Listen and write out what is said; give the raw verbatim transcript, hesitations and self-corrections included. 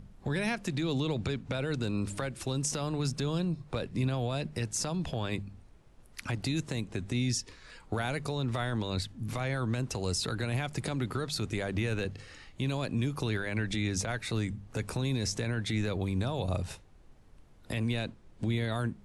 We're going to have to do a little bit better than Fred Flintstone was doing. But you know what? At some point, I do think that these radical environmentalists, environmentalists are going to have to come to grips with the idea that, you know what, nuclear energy is actually the cleanest energy that we know of. And yet we aren't